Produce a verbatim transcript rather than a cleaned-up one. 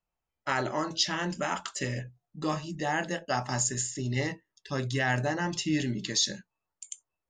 الان چند وقته گاهی درد قفس سینه تا گردنم تیر میکشه